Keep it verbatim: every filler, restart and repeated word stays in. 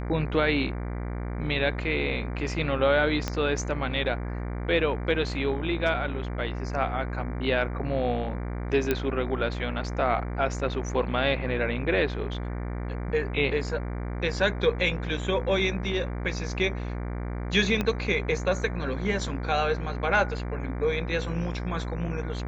punto ahí. Mira que, que si no lo había visto de esta manera, pero, pero sí obliga a los países a, a cambiar como desde su regulación hasta, hasta su forma de generar ingresos. Eh, eh, esa, exacto, e incluso hoy en día, pues es que yo siento que estas tecnologías son cada vez más baratas. Por ejemplo, hoy en día son mucho más comunes los